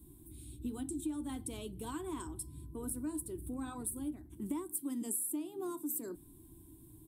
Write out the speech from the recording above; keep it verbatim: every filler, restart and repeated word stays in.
He went to jail that day, got out, but was arrested four hours later. That's when the same officer